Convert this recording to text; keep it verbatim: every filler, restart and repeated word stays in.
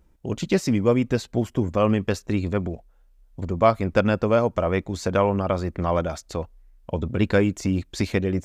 Určitě si vybavíte spoustu velmi pestrých webů. V dobách internetového pravěku se dalo narazit na ledasco. Od blikajících psychedelických